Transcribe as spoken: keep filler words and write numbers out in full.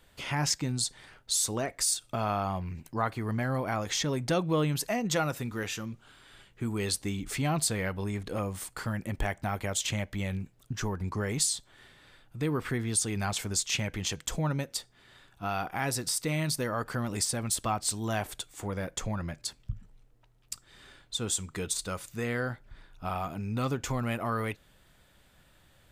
Haskins selects um, Rocky Romero, Alex Shelley, Doug Williams, and Jonathan Grisham, who is the fiance, I believe, of current Impact Knockouts champion Jordan Grace. They were previously announced for this championship tournament. Uh, as it stands, there are currently seven spots left for that tournament. So some good stuff there. Uh, another tournament, R O H